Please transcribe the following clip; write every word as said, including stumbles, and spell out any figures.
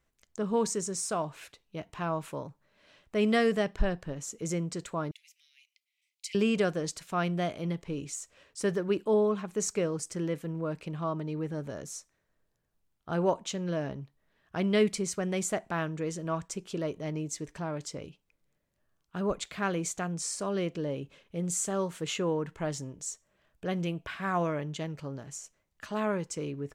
The horses are soft, yet powerful. They know their purpose is intertwined with mine, to lead others to find their inner peace, so that we all have the skills to live and work in harmony with others. I watch and learn. I notice when they set boundaries and articulate their needs with clarity. I watch Callie stand solidly in self-assured presence, blending power and gentleness, clarity with